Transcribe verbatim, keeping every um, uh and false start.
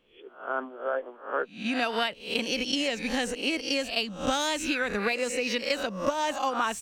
You know what? And it is, because it is a buzz here at the radio station. It's a buzz on my